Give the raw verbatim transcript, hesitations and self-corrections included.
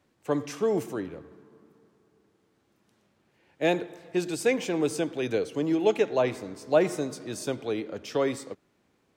from true freedom. And his distinction was simply this. When you look at license, license is simply a choice of